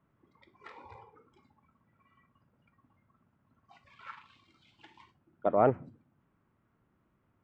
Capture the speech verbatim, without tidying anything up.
Cắt Oan.